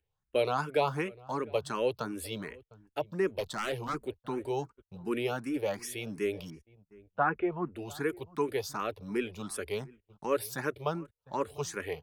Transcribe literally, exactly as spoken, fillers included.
پناہ گاہیں اور بچاؤ تنظیمیں اپنے بچائے ہوئے کتوں کو بنیادی ویکسین دیں گی تاکہ وہ دوسرے کتوں کے ساتھ مل جل سکیں اور صحت مند اور خوش رہیں۔